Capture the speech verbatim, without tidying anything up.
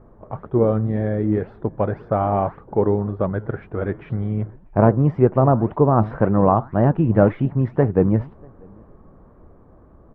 Aktuálně je sto padesát korun za metr čtvereční. Radní Světlana Budková shrnula, na jakých dalších místech ve městě